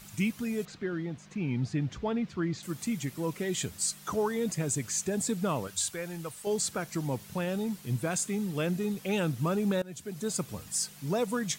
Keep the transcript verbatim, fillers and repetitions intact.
Deeply experienced teams in twenty-three strategic locations. Corient has extensive knowledge spanning the full spectrum of planning, investing, lending, and money management disciplines. Leverage